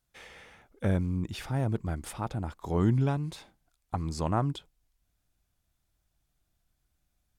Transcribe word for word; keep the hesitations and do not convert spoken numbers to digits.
Ähm, ich fahre ja mit meinem Vater nach Grönland am Sonnabend.